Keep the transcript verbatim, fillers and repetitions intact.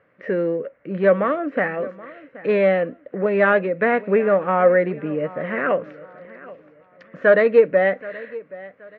to your mom's house, and when y'all get back, we gonna already be at the house. So they get back,